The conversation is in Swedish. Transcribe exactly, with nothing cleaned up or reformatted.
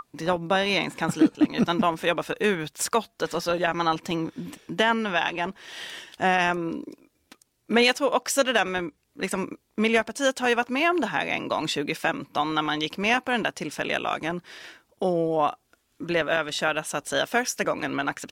jobba i regeringskansliet längre, utan de får jobba för utskottet och så gör man allting den vägen. Um, men jag tror också det där med liksom, Miljöpartiet har ju varit med om det här en gång tjugo femton när man gick med på den där tillfälliga lagen och blev överkörda så att säga första gången men accepterade